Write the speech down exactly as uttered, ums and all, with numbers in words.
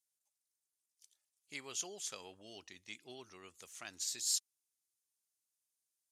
He was also awarded the Order of the Franciscan.